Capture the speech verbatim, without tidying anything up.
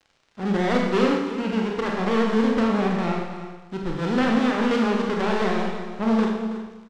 அந்த game TV விற்கிற கடையை நிறுத்தவங்க. இப்போ எல்லாமே ஆன்லைன் வந்துட்டதால அவங்க